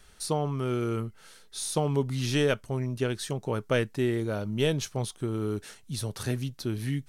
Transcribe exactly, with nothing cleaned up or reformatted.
sans me, sans m'obliger à prendre une direction qui n'aurait pas été la mienne. Je pense qu'ils ont très vite vu